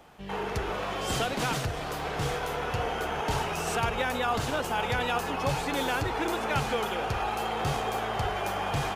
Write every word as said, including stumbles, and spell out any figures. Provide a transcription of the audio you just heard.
Sarı kart. Sergen Yalçın'a, Sergen Yalçın çok sinirlendi, kırmızı kart gördü.